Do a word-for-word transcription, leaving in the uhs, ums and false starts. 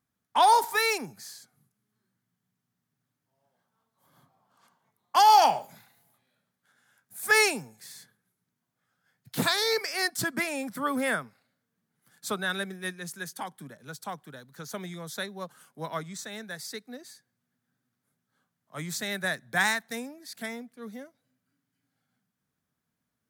All things. All things came into being through him. So now let me let, let's let's talk through that. Let's talk through that because some of you are gonna say, well, well, are you saying that sickness? Are you saying that bad things came through him?